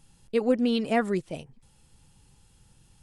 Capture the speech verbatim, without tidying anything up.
It would mean everything.